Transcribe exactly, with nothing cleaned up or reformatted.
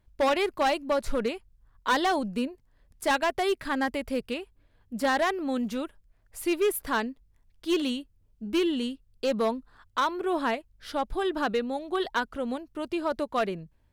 পরের কয়েক বছরে, আলাউদ্দিন চাগাতাই খানাতে থেকে জারান মঞ্জুর, সিভিস্তান, কিলি, দিল্লি এবং আমরোহায় সফলভাবে মঙ্গোল আক্রমণ প্রতিহত করেন।